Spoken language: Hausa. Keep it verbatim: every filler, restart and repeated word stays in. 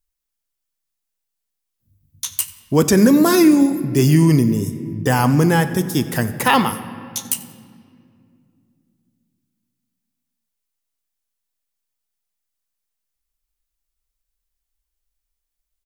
Watannin Mayu da Yuni ne damuna take kankama.